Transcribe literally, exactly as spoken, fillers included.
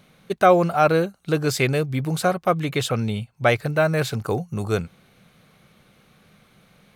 Town आरो लोगोसेनो बिबुंसार पाब्लिकेसननि बायखोन्दा नेर्सोनखौ नुगोन।